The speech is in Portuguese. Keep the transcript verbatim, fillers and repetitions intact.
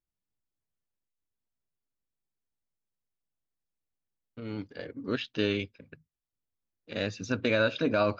Hum, é, gostei, cara. É, se essa pegada eu acho legal,